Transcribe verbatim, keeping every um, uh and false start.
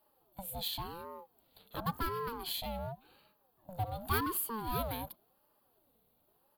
זה שם, הרבה פעמים אנשים, במידה מסוימת,